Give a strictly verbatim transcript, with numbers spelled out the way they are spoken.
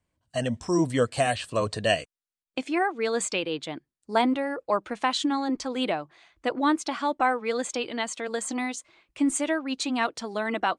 and improve your cash flow today. If you're a real estate agent, lender, or professional in Toledo that wants to help our real estate investor listeners, consider reaching out to learn about